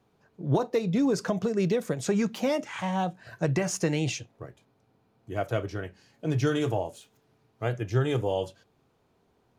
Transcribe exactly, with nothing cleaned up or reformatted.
What they do is completely different. So you can't have a destination. Right. You have to have a journey. And the journey evolves, right? The journey evolves.